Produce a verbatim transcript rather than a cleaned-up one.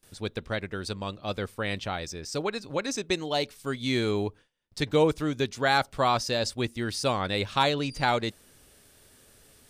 with the Predators, among other franchises. So what is what has it been like for you to go through the draft process with your son, a highly touted